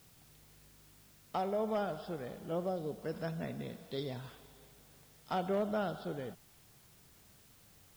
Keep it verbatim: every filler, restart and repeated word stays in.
အလောဘဆိုတဲ့လောဘကိုပယ်တတ်နိုင်တဲ့တရားအဒေါသဆိုတဲ့